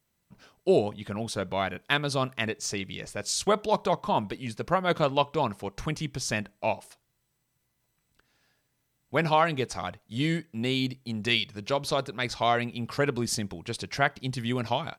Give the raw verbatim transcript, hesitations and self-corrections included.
Or you can also buy it at Amazon and at C V S. That's sweat block dot com, but use the promo code LOCKEDON for twenty percent off. When hiring gets hard, you need Indeed, the job site that makes hiring incredibly simple. Just attract, interview, and hire.